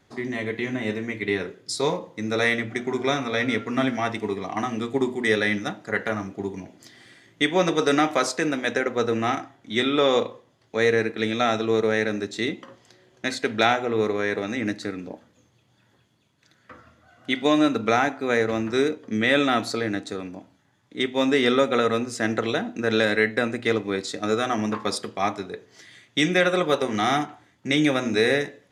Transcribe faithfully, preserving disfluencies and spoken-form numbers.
அப்படி நெகட்டிவ்னு எதுவுமே கிடையாது. ஸோ இந்த லைன் இப்படி கொடுக்கலாம், இந்த லைன் எப்படினாலும் மாற்றி கொடுக்கலாம். ஆனால் இங்கே கொடுக்கக்கூடிய லைன் தான் கரெக்டாக நம்ம கொடுக்கணும். இப்போ வந்து பார்த்தோம்னா ஃபஸ்ட்டு இந்த மெத்தடு பார்த்தோம்னா எல்லோ ஒயர் இருக்கு இல்லைங்களா, அதில் ஒரு ஒயர் இருந்துச்சு. நெக்ஸ்ட்டு பிளாக்கில் ஒரு ஒயர் வந்து இணைச்சிருந்தோம். இப்போ வந்து அந்த பிளாக் ஒயர் வந்து மேல் நாப்ஸில் இணைச்சிருந்தோம். இப்போ வந்து எல்லோ கலர் வந்து சென்டரில், இந்த ரெட் வந்து கீழே போயிடுச்சு. அதுதான் நம்ம வந்து ஃபஸ்ட்டு பார்த்தது. இந்த இடத்துல பார்த்தோம்னா நீங்கள் வந்து